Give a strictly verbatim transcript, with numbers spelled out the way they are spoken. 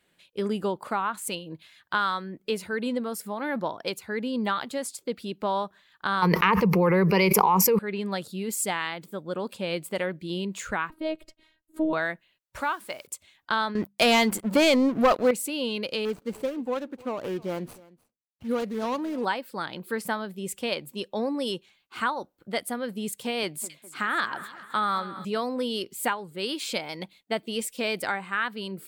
illegal crossing um, is hurting the most vulnerable. It's hurting not just the people um, at the border, but it's also hurting, like you said, the little kids that are being trafficked for profit. Um, and then what we're seeing is the same Border Patrol agents who are the only lifeline for some of these kids, the only help that some of these kids have, um, the only salvation that these kids are having